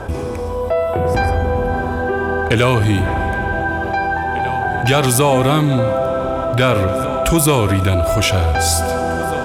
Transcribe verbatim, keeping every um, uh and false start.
الهی گر زارم در تو زاریدن خوش است.